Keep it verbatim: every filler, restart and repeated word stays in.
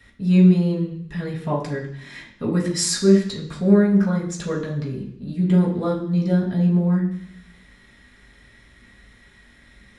"You mean," Penny faltered, with a swift, imploring glance toward Dundee, "you don't love Nita anymore?"